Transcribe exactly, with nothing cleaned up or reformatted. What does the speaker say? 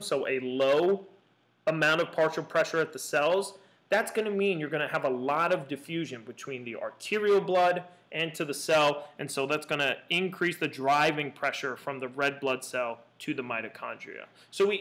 so a low amount of partial pressure at the cells, that's going to mean you're going to have a lot of diffusion between the arterial blood and to the cell, and so that's going to increase the driving pressure from the red blood cell to the mitochondria. So we